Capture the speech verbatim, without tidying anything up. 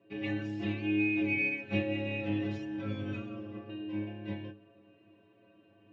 see this through.